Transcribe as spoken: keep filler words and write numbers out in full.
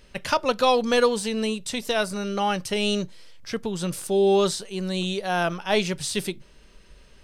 A couple of gold medals in the two thousand nineteen triples and fours in the um, Asia Pacific